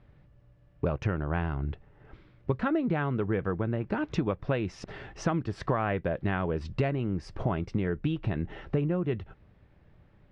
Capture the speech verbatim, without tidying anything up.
Well, turn around. Well, coming down the river, when they got to a place some describe it now as Denning's Point near Beacon, they noted